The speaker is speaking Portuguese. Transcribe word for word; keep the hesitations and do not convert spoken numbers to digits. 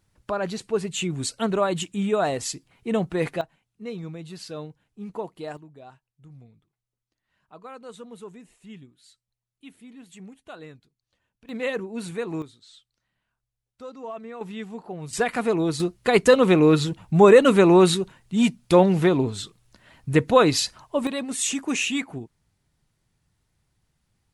para dispositivos Android e iOS. E não perca nenhuma edição em qualquer lugar do mundo. Agora nós vamos ouvir filhos, e filhos de muito talento. Primeiro, os Velosos. Todo Homem ao Vivo com Zeca Veloso, Caetano Veloso, Moreno Veloso e Tom Veloso. Depois, ouviremos Chico Chico.